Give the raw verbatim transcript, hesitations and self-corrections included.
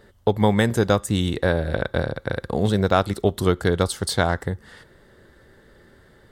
Op momenten dat hij uh, uh, ons inderdaad liet opdrukken, dat soort zaken.